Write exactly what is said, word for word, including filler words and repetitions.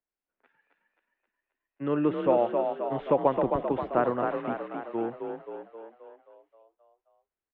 Non lo so, non so quanto può costare un affitto.